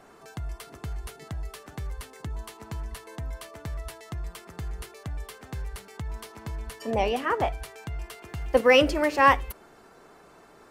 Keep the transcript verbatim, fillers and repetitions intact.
And there you have it. The brain tumor shot